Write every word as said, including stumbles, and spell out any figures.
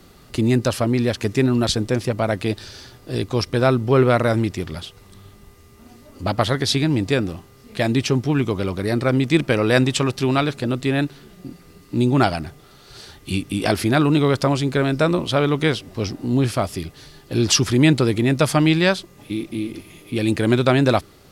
quinientas familias que tienen una sentencia para que eh, Cospedal vuelva a readmitirlas. Va a pasar que siguen mintiendo, que han dicho en público que lo querían readmitir, pero le han dicho a los tribunales que no tienen ninguna gana. Y, y al final lo único que estamos incrementando, ¿sabes lo que es? Pues muy fácil, el sufrimiento de quinientas familias y, y, y el incremento también de la...